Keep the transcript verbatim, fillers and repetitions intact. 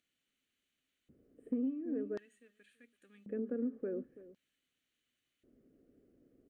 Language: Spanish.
Sí, me parece perfecto, me encantan los juegos.